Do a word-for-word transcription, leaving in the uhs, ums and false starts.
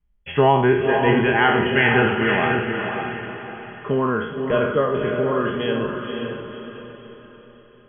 strong that, that maybe the average fan doesn't realize. Corners. Got to start with the corners, man.